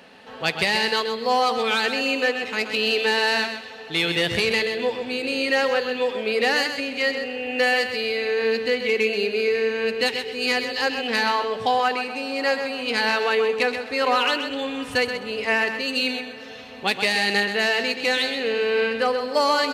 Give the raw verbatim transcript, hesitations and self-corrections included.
وكان الله عليما حكيما ليدخل المؤمنين والمؤمنات جنات تجري من تحتها الأنهار خالدين فيها ويكفر عنهم سيئاتهم وكان ذلك عند الله